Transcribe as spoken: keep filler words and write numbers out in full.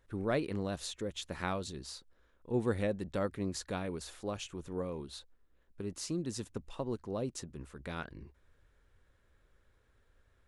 To right and left stretched the houses. Overhead, the darkening sky was flushed with rose, but it seemed as if the public lights had been forgotten.